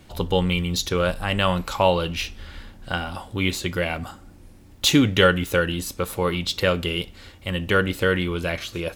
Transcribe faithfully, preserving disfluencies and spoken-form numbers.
multiple meanings to it. I know in college, uh, we used to grab two Dirty thirties before each tailgate, and a Dirty thirty was actually a